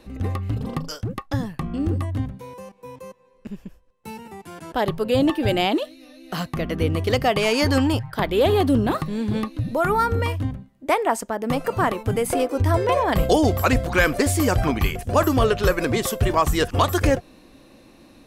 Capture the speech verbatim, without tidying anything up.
පරිප්පු ගේන්න කිව්වේ නෑනේ. අක්කට දෙන්න කියලා කඩේ අයියා දුන්නේ. කඩේ අයියා දුන්නා? හ්ම්. බොරු අම්මේ. දැන් රසපදම එක්ක පරිප්පු දෙසීයකුත් හම් වෙනවනේ. ඔව් පරිප්පු ග්‍රෑම් දෙසීයක් නොමිලේ. වඩු මල්ලට ලැබෙන මේ සුපිරි වාසිය මතක